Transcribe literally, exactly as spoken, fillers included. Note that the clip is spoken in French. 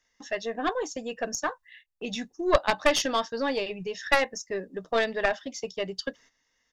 en fait. J'ai vraiment essayé comme ça. Et du coup, après, chemin faisant, il y a eu des frais, parce que le problème de l'Afrique, c'est qu'il y a des trucs